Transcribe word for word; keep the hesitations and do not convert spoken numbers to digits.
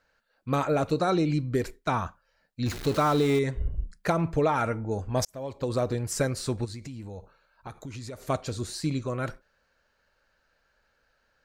ma la totale libertà, il totale campo largo, ma stavolta usato in senso positivo, a cui ci si affaccia su Silicon Arc